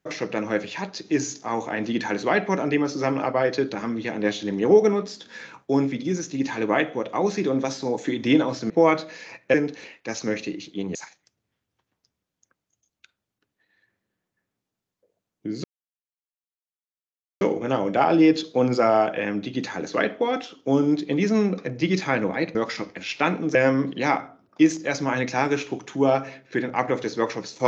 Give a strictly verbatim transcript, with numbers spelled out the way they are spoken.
Workshop dann häufig hat, ist auch ein digitales Whiteboard, an dem man zusammenarbeitet. Da haben wir hier an der Stelle Miro genutzt. Und wie dieses digitale Whiteboard aussieht und was so für Ideen aus dem Board sind, das möchte ich Ihnen jetzt zeigen. So, so genau, da lädt unser ähm, digitales Whiteboard. Und in diesem digitalen White-Workshop entstanden, ähm, ja, ist erstmal eine klare Struktur für den Ablauf des Workshops